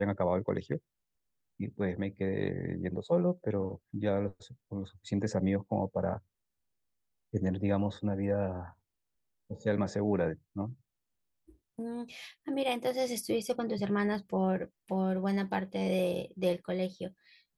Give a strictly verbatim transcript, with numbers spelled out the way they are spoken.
habían acabado el colegio y pues me quedé yendo solo, pero ya los, con los suficientes amigos como para tener, digamos, una vida social más segura, ¿no? Mm, ah, mira, entonces estuviste con tus hermanas por, por buena parte de, del colegio.